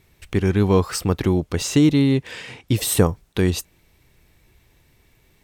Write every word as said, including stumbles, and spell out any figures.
В перерывах смотрю по серии, и все. То есть